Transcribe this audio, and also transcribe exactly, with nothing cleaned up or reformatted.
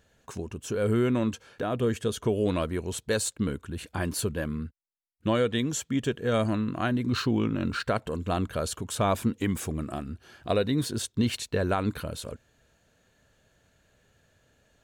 zu erhöhen und dadurch das Coronavirus bestmöglich einzudämmen. Neuerdings bietet er an einigen Schulen in Stadt und Landkreis Cuxhaven Impfungen an. Allerdings ist nicht der Landkreis